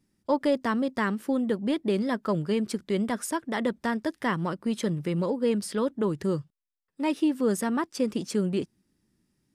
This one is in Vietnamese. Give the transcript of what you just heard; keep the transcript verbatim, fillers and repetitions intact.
ô ca tám mươi tám Full được biết đến là cổng game trực tuyến đặc sắc đã đập tan tất cả mọi quy chuẩn về mẫu game slot đổi thưởng. Ngay khi vừa ra mắt trên thị trường địa